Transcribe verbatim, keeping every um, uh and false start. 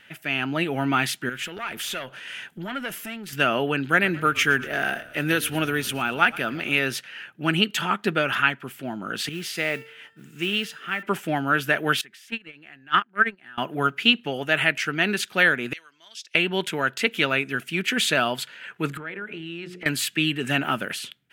family or my spiritual life. So one of the things, though, when Brendon Burchard, uh, and that's one of the reasons why I like him, is when he talked about high performers, he said these high performers that were succeeding and not burning out were people that had tremendous clarity. They were most able to articulate their future selves with greater ease and speed than others.